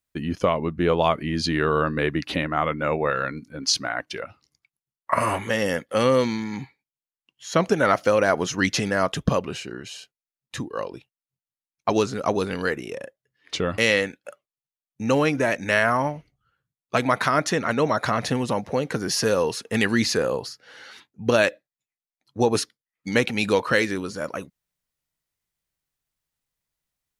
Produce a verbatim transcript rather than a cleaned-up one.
that you thought would be a lot easier, or maybe came out of nowhere and, and smacked you? Oh man. Um, something that I failed at was reaching out to publishers too early. I wasn't, I wasn't ready yet. Sure. And knowing that now, like my content, I know my content was on point because it sells and it resells. But what was making me go crazy was that, like,